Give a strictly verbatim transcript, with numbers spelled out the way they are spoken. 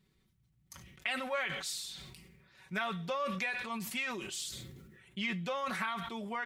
and works. Now, don't get confused. You don't have to work